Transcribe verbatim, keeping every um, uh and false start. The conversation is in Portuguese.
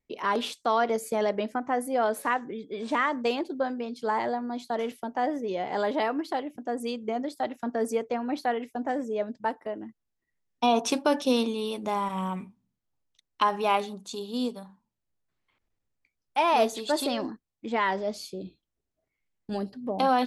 A história, assim, ela é bem fantasiosa, sabe? Já dentro do ambiente lá, ela é uma história de fantasia. Ela já é uma história de fantasia, e dentro da história de fantasia tem uma história de fantasia, é muito bacana. É tipo aquele da A Viagem de Chihiro. Já É, tipo assim, assistiu? já, já achei. Muito Eu bom.